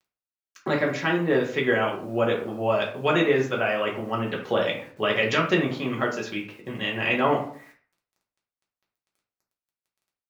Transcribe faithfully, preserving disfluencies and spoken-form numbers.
like I'm trying to figure out what it what what it is that I like wanted to play. Like I jumped into Kingdom Hearts this week, and, and I don't.